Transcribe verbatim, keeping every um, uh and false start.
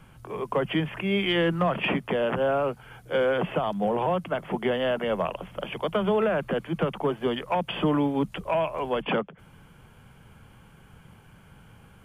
Kaczynszki nagy sikerrel számolhat, meg fogja nyerni a választásokat. Azon lehetett vitatkozni, hogy abszolút, a, vagy csak